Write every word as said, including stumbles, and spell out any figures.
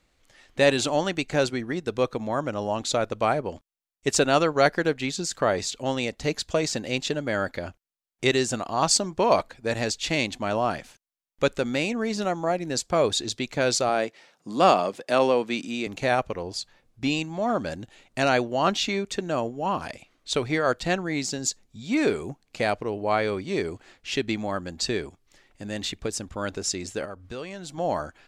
That is only because we read the Book of Mormon alongside the Bible. It's another record of Jesus Christ, only it takes place in ancient America. It is an awesome book that has changed my life. But the main reason I'm writing this post is because I love, L O V E in capitals, being Mormon, and I want you to know why. So here are ten reasons you, capital Y O U, should be Mormon too. And then she puts in parentheses, there are billions more,